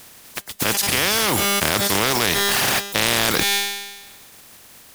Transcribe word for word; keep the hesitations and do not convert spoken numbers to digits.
Let's go. Absolutely. And